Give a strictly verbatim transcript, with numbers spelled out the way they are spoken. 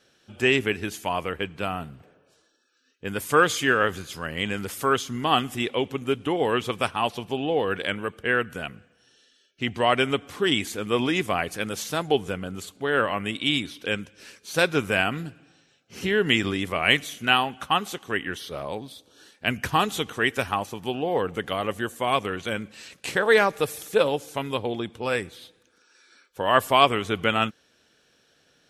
David his father had done. In the first year of his reign, in the first month, he opened the doors of the house of the Lord and repaired them. He brought in the priests and the Levites and assembled them in the square on the east and said to them, "Hear me, Levites, now consecrate yourselves and consecrate the house of the Lord, the God of your fathers, and carry out the filth from the holy place. For our fathers have been un-